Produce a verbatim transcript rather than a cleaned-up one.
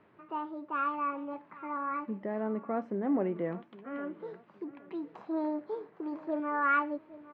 That he died on the cross. He died on the cross, and then what did he do? Um, he became, he became alive.